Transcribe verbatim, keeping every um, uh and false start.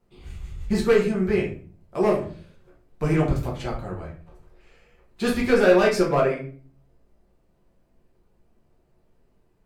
He's a great human being. I love him. But he don't put the fucking shot card away. Just because I like somebody